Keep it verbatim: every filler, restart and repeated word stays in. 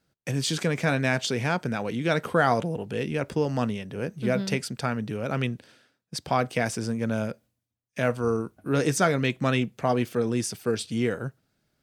And it's just going to kind of naturally happen that way. You got to corral it a little bit. You got to put a little money into it. You got to mm-hmm. take some time and do it. I mean, this podcast isn't going to ever really, it's not going to make money probably for at least the first year.